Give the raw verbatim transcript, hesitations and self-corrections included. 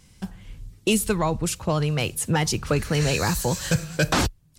is the Roll Bush Quality Meats Magic Weekly Meat Raffle.